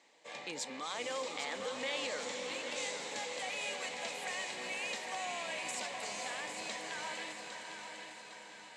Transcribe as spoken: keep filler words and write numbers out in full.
is Mino and the Mayor. Begin the day with a friendly voice.